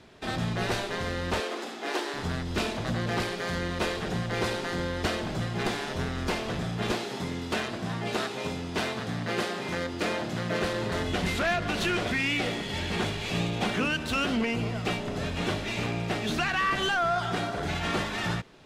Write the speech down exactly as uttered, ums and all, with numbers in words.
Said that you'd be good to me.